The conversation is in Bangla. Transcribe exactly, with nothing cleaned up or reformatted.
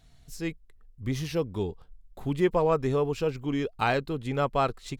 ফরেনসিক বিশেষজ্ঞ খুঁজে পাওয়া দেহাবশেষগুলির আয়ত জিনা পার্ক